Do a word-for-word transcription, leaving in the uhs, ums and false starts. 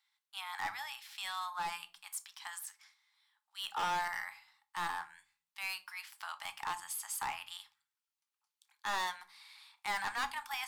And I really feel like it's because we are um, very grief-phobic as a society. Um, and I'm not going to play a